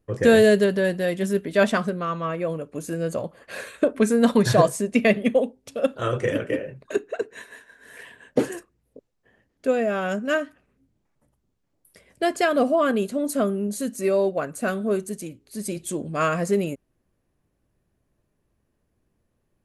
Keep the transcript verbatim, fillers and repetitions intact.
对 OK，对对对对，就是比较像是妈妈用的，不是那种不是那种小吃店用的。OK OK，对啊，那那这样的话，你通常是只有晚餐会自己自己煮吗？还是你